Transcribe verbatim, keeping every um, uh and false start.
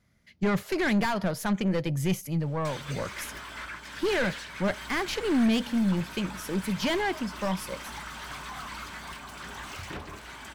You're figuring out how something that exists in the world works. Here, we're actually making new things, so it's a generative process.